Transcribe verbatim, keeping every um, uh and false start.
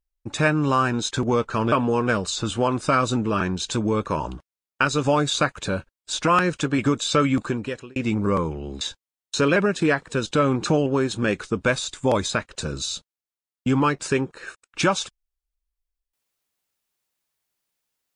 ten lines to work on, someone else has one thousand lines to work on. As a voice actor, strive to be good so you can get leading roles. Celebrity actors don't always make the best voice actors. You might think, just